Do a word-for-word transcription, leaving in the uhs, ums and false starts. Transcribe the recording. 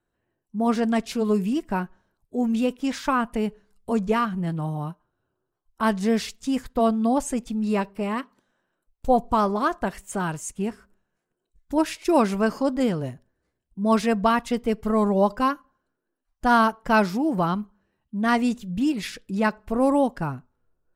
Може на чоловіка ум'якішати одягненого? Адже ж ті, хто носить м'яке, по палатах царських, по що ж ви ходили? Може бачити пророка? Та кажу вам, навіть більш як пророка.